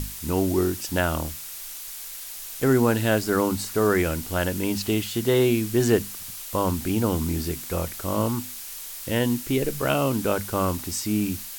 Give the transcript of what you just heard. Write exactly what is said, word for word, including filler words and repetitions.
No words now. Everyone has their own story on Planet Mainstage today. Visit bombino music dot com and pieta brown dot com to see